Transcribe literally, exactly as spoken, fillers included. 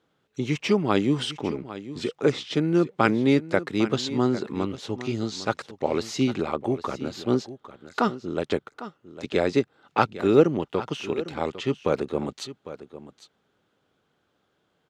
یہ چھ مایوس کن ز أسۍ چھِنہٕ پننہِ تقریبس منٛز منسوخی ہٕنٛز سخت پالیسی لاگو کرنس منٛز کانٛہہ لچک تکیازِ اکھ غٲر متوقع صورتحال چھِ پٲدٕ گٔمٕژ۔